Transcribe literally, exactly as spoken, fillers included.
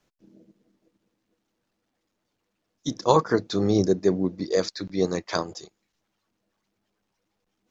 It occurred to me that there would have to be an accounting.